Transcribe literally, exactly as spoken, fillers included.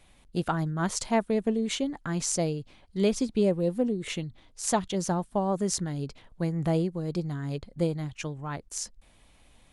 If I must have revolution, I say, let it be a revolution such as our fathers made when they were denied their natural rights.